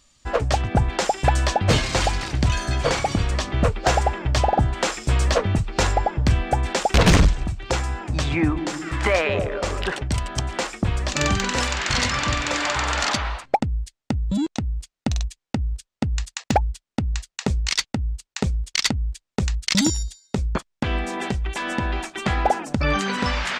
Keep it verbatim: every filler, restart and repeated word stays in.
You failed.